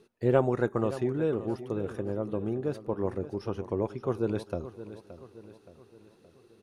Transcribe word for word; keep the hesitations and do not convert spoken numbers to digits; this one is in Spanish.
Era muy reconocible el gusto del general Domínguez por los recursos ecológicos del Estado.